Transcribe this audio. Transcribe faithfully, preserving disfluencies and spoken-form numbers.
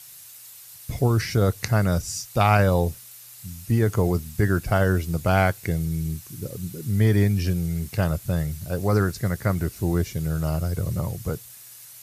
Porsche kind of style vehicle with bigger tires in the back and mid-engine kind of thing. Whether it's going to come to fruition or not, I don't know. But